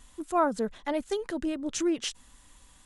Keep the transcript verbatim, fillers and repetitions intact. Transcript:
farther, and I think I'll be able to reach